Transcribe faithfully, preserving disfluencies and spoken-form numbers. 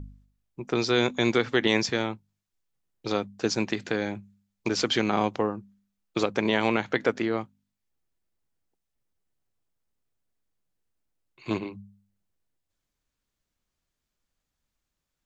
Entonces, en tu experiencia, o sea, ¿te sentiste decepcionado por, o sea, tenías una expectativa? Ujú.